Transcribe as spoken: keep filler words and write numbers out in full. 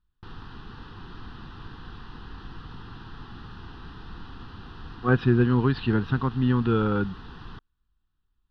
Ouais, c'est les avions russes qui valent cinquante millions de,